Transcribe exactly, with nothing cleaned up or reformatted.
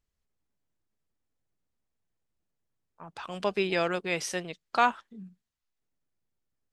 아, 방법이 여러 개 있으니까. 음.